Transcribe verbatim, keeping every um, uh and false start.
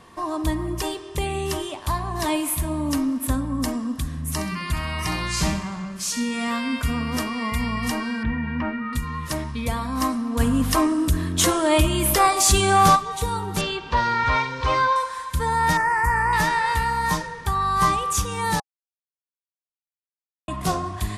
我们的悲哀送走，送到小巷口，让微风吹散胸中的烦忧，粉白墙